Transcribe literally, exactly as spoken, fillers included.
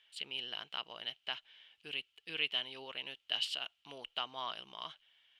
se millään tavoin, että yrit, yritän juuri nyt tässä muuttaa maailmaa,